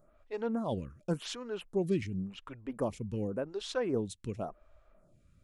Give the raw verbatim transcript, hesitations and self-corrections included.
in an hour, as soon as provisions could be got aboard and the sails put up.